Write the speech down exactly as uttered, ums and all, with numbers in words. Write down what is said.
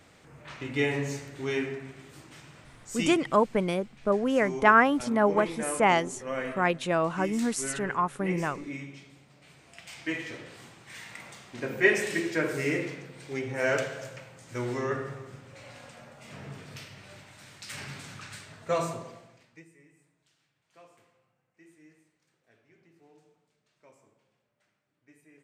begins with We didn't open it, but we are dying to know what he says, cried Jo, hugging her sister and offering the note. Picture. The first picture here, we have the word castle. This is castle. This is a beautiful castle. This is